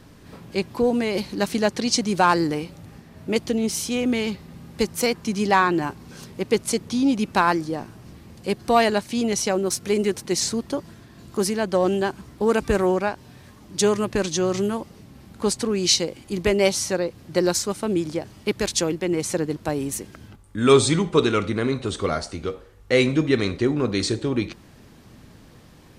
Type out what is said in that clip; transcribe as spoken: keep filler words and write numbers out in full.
è come la filatrice di valle, mettono insieme pezzetti di lana e pezzettini di paglia e poi alla fine si ha uno splendido tessuto, così la donna, ora per ora, giorno per giorno, costruisce il benessere della sua famiglia e perciò il benessere del paese. Lo sviluppo dell'ordinamento scolastico è indubbiamente uno dei settori